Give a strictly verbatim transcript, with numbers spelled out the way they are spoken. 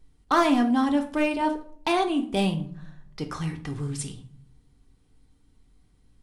I am not afraid of anything, declared the Woozy.